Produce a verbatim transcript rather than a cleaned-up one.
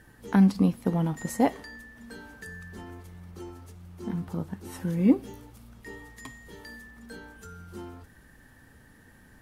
underneath the one opposite and pull that through.